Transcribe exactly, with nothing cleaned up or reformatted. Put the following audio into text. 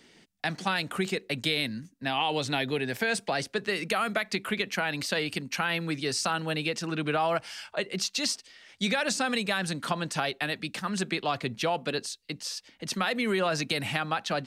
and playing cricket again. Now, I was no good in the first place, but the, going back to cricket training so you can train with your son when he gets a little bit older, it's just you go to so many games and commentate and it becomes a bit like a job, but it's it's it's made me realise again how much I